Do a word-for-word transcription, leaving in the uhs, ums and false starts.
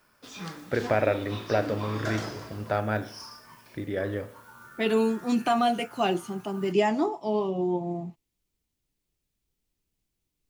prepararle un plato muy rico, un tamal, diría yo. ¿Pero un, un tamal de cuál? ¿Santandereano o...?